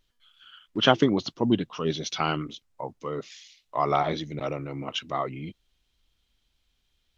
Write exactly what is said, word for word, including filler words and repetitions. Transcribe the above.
which I think was probably the craziest times of both our lives, even though I don't know much about you.